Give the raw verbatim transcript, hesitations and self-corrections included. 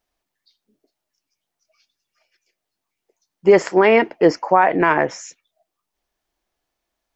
This lamp is quite nice.